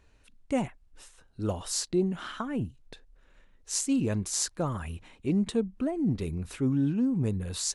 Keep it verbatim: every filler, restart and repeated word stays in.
Depth lost in height, sea and sky interblending through luminous